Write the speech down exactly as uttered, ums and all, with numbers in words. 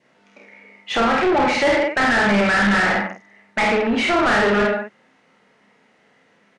شما که مشرف به همه محل، مگه میشه اومده رو